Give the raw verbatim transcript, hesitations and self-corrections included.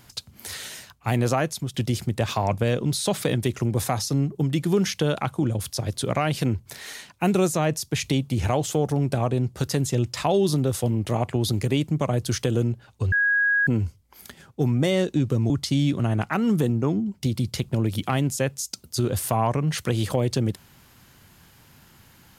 Einerseits musst du dich mit der Hardware- und Softwareentwicklung befassen, um die gewünschte Akkulaufzeit zu erreichen. Andererseits besteht die Herausforderung darin, potenziell Tausende von drahtlosen Geräten bereitzustellen und um mehr über Mutti und eine Anwendung, die die Technologie einsetzt, zu erfahren, spreche ich heute mit